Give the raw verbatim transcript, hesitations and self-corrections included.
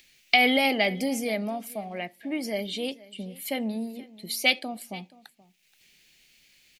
Elle est la deuxième enfant la plus âgée d'une famille de sept enfants.